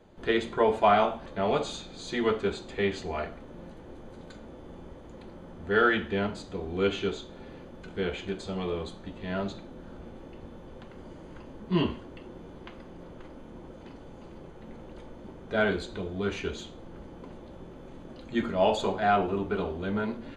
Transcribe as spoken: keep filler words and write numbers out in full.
taste profile. Now let's see what this tastes like. Very dense, delicious fish. Get some of those pecans. Mmm. That is delicious. You could also add a little bit of lemon